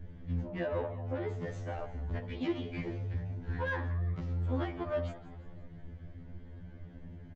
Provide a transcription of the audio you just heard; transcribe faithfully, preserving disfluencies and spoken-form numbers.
No, what is this stuff? A beauty coop? Huh! Select the lips.